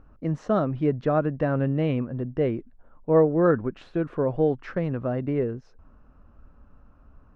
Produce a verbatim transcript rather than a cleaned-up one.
In some he had jotted down a name and a date, or a word which stood for a whole train of ideas.